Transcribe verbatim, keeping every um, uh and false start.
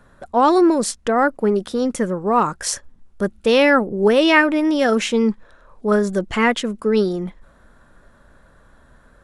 almost dark when you came to the rocks, but there, way out in the ocean, was the patch of green.